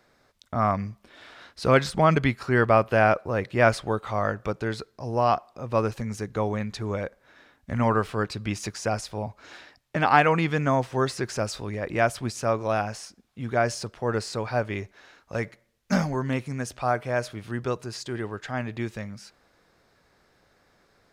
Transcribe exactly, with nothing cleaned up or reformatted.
Um, so I just wanted to be clear about that. Like, yes, work hard, but there's a lot of other things that go into it in order for it to be successful. And I don't even know if we're successful yet. Yes, we sell glass. You guys support us so heavy. Like, we're making this podcast. We've rebuilt this studio. We're trying to do things.